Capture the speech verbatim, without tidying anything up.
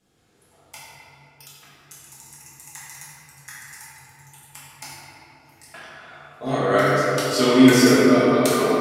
All right, so we need to set up a